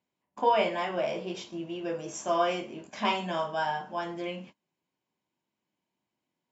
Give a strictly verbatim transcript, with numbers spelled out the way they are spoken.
Cole and I were at H D B when we saw it, you kind of uh wondering